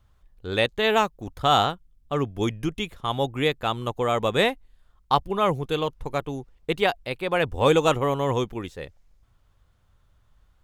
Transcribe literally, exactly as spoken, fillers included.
লেতেৰা কোঠা আৰু বৈদ্যুতিক সামগ্ৰীয়ে কাম নকৰাৰ বাবে আপোনাৰ হোটেলত থকাটো এতিয়া একেবাৰে ভয়লগা ধৰণৰ হৈ পৰিছে।